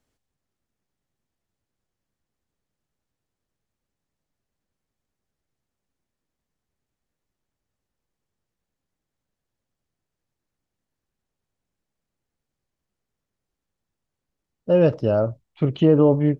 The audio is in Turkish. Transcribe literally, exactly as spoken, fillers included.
Evet ya. Türkiye'de o büyük